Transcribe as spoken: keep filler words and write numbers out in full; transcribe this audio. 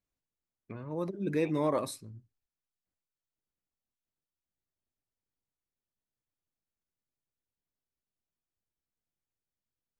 ما هو ده اللي جايبنا ورا اصلا.